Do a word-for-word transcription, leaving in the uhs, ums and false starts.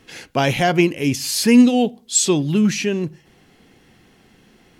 by having a single solution